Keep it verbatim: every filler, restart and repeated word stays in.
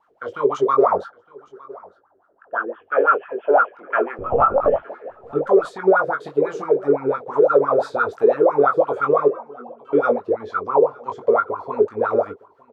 Estoy buscando más. Λοιπόν, σήμερα θα ξεκινήσουμε την κουβέντα μας στη Λιόν με αυτό το φαινόμενο που είδαμε και εμείς εδώ, όσοι παρακολουθούμε την Ελλάδα